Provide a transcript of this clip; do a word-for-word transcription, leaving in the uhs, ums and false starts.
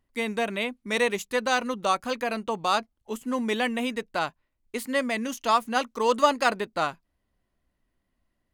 ਕੇਂਦਰ ਨੇ ਮੇਰੇ ਰਿਸ਼ਤੇਦਾਰ ਨੂੰ ਦਾਖ਼ਲ ਕਰਨ ਤੋਂ ਬਾਅਦ ਉਸ ਨੂੰ ਮਿਲਣ ਨਹੀਂ ਦਿੱਤਾ। ਇਸ ਨੇ ਮੈਨੂੰ ਸਟਾਫ ਨਾਲ ਕ੍ਰੋਧਵਾਨ ਕਰ ਦਿੱਤਾ।